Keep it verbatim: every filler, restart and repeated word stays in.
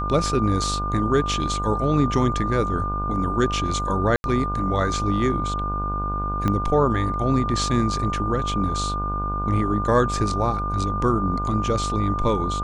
Blessedness and riches are only joined together when the riches are rightly and wisely used. And the poor man only descends into wretchedness when he regards his lot as a burden unjustly imposed.